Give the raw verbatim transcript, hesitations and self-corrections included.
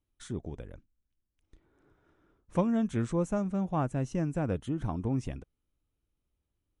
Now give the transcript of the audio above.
世故的人。逢人只说三分话，在现在的职场中显得